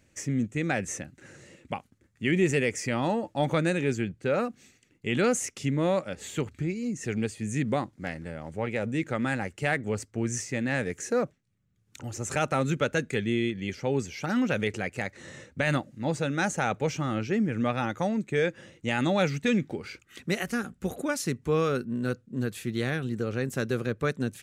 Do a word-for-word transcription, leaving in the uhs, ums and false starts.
proximité malsaine. Bon, il y a eu des élections, on connaît le résultat. Et là, ce qui m'a surpris, c'est que je me suis dit, bon, ben là, on va regarder comment la C A Q va se positionner avec ça. On se serait attendu peut-être que les, les choses changent avec la C A Q. Ben non, non seulement ça n'a pas changé, mais je me rends compte qu'ils en ont ajouté une couche. Mais attends, pourquoi c'est pas notre, notre filière, l'hydrogène? Ça devrait pas être notre